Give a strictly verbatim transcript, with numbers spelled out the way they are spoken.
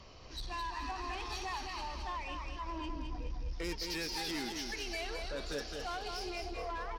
It's just huge. That's it.